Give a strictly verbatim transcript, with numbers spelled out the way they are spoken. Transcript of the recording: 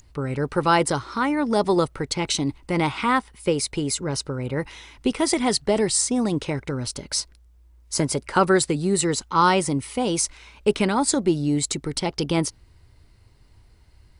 respirator provides a higher level of protection than a half-facepiece respirator because it has better sealing characteristics. Since it covers the user's eyes and face, it can also be used to protect against